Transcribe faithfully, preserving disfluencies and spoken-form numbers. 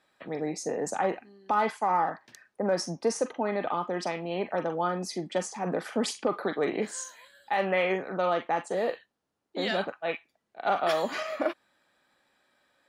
releases. I mm. by far the most disappointed authors I meet are the ones who've just had their first book release and they they're like, that's it. There's yeah. nothing like, uh oh.